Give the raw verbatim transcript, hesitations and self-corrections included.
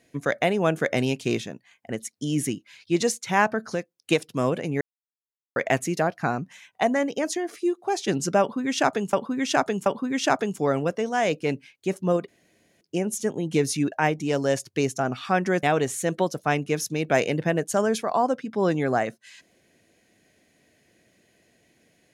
for anyone for any occasion. And it's easy. You just tap or click gift mode and you're for Etsy dot com, and then answer a few questions about who you're shopping for, who you're shopping for, who you're shopping for, and what they like. And gift mode instantly gives you an idea list based on hundreds. Now it is simple to find gifts made by independent sellers for all the people in your life.